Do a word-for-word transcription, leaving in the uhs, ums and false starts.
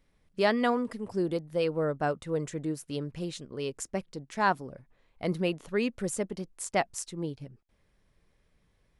The unknown concluded they were about to introduce the impatiently expected traveler, and made three precipitate steps to meet him.